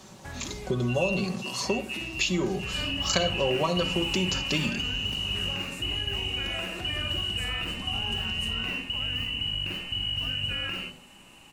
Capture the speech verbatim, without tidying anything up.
Good morning. Hope you have a wonderful day today.